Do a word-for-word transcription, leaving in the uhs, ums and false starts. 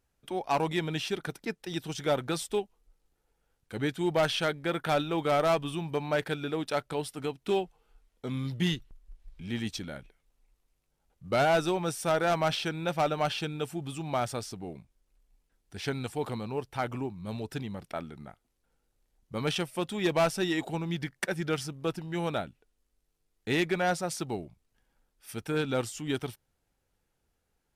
ጦ አሮጌ ምንሽር ከጥቂት ጥይቶች ጋር ገዝቶ ከቤቱ ባሻገር ካለው ጋራ ብዙም በማይከልለው ጫካ ውስጥ ገብቶ እምቢ ሊል ይችላል ባያዘው መሳሪያ ማሸነፍ አለማሸነፉ ብዙም ማያሳስበውም ተሸንፎ ከመኖር ታግሎ መሞትን ይመርጣልና በመሸፈቱ የባሰ የኢኮኖሚ ድቀት ይደርስበትም ይሆናል ይሄ ግን አያሳስበውም ፍትህ ለርሱ የትርፍ